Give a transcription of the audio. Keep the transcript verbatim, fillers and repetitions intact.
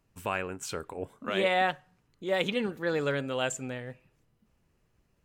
violent circle, right? Yeah. Yeah, he didn't really learn the lesson there.